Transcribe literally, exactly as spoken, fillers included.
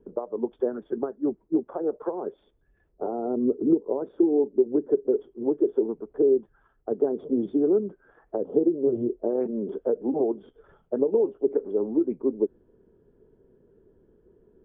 The buffer looks down and said, mate, you'll, you'll pay a price. Um, look, I saw the wicket that, wickets that were prepared against New Zealand at Headingley and at Lords, and the Lords wicket was a really good wicket.